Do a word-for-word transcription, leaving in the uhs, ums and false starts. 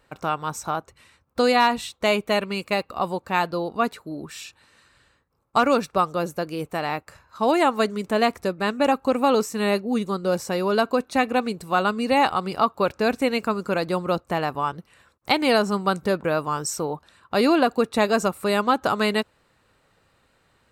tartalmazhat. Tojás, tejtermékek, avokádó vagy hús. A rostban gazdag ételek. Ha olyan vagy, mint a legtöbb ember, akkor valószínűleg úgy gondolsz a jól lakottságra, mint valamire, ami akkor történik, amikor a gyomrod tele van. Ennél azonban többről van szó. A jól lakottság az a folyamat, amelynek